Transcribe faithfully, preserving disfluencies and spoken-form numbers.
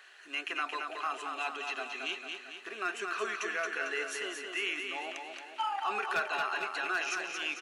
Nenki number Kuhanzo Nado Jiranji, Tringa to Kawi Jaka, let's say, no, America, and Jana Shumi,